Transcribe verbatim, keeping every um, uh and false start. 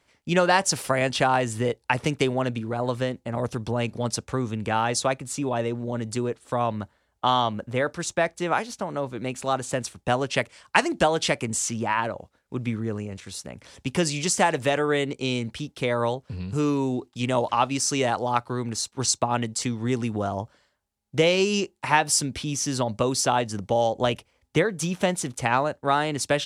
you know, that's a franchise that I think they want to be relevant, and Arthur Blank wants a proven guy, so I can see why they want to do it from um, their perspective. I just don't know if it makes a lot of sense for Belichick. I think Belichick in Seattle would be really interesting because you just had a veteran in Pete Carroll mm-hmm. who, you know, obviously that locker room responded to really well. They have some pieces on both sides of the ball. Like, their defensive talent, Ryan, especially